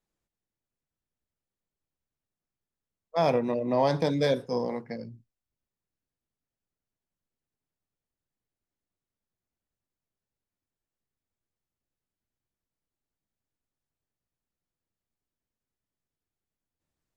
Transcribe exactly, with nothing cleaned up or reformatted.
Claro, no, no va a entender todo lo que...